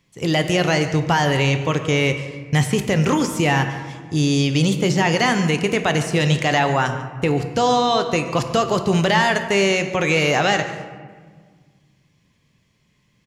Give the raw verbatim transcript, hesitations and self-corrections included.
la tierra de tu padre, porque naciste en Rusia y viniste ya grande. ¿Qué te pareció Nicaragua? ¿Te gustó? ¿Te costó acostumbrarte? Porque, a ver,